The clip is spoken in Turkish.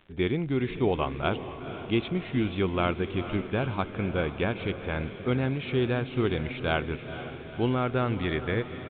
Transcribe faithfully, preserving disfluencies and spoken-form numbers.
Derin görüşlü olanlar, geçmiş yüzyıllardaki Türkler hakkında gerçekten önemli şeyler söylemişlerdir. Bunlardan biri de